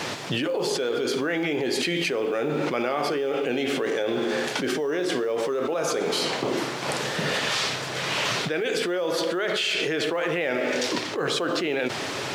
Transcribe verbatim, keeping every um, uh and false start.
Joseph is bringing his two children, Manasseh and Ephraim, before Israel for the blessings. Then Israel stretched his right hand, verse thirteen, and